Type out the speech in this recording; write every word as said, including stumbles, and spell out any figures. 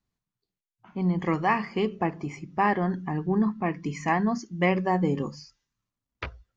En el rodaje participaron algunos partisanos verdaderos.